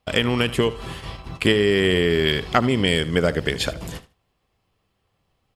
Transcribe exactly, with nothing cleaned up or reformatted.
en un hecho que a mí me, me da que pensar.